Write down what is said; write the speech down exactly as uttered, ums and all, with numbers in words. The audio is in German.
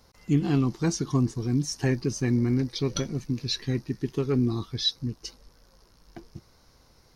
In einer Pressekonferenz teilte sein Manager der Öffentlichkeit die bittere Nachricht mit.